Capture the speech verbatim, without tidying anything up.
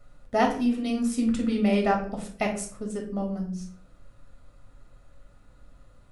That evening seemed to be made up of exquisite moments.